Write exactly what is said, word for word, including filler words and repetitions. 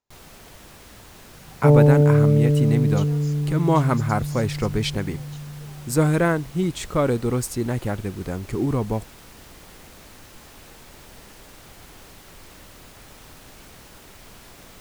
ابداً اهمیتی نمیداد که ما هم حرفایش را بشنویم. ظاهراً هیچ کار درستی نکرده بودم که او را با